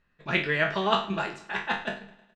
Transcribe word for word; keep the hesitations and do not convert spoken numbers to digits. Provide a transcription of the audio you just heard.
My grandpa, my dad.